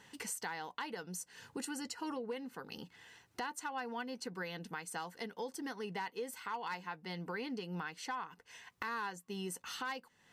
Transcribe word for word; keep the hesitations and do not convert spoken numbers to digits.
style items, which was a total win for me. That's how I wanted to brand myself. And ultimately, that is how I have been branding my shop, as these high